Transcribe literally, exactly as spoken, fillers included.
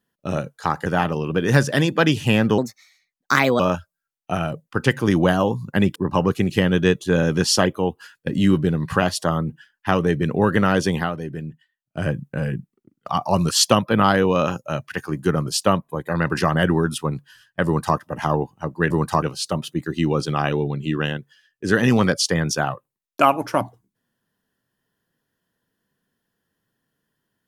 uh, conquer that a little bit. Has anybody handled Iowa uh, particularly well? Any Republican candidate uh, this cycle that you have been impressed on how they've been organizing, how they've been uh, uh, on the stump in Iowa, uh, particularly good on the stump? Like I remember John Edwards, when everyone talked about how how great everyone talked of a stump speaker he was in Iowa when he ran. Is there anyone that stands out? Donald Trump.